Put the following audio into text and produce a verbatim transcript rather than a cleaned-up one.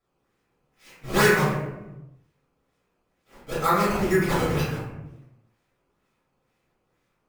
I'm not going to hear you.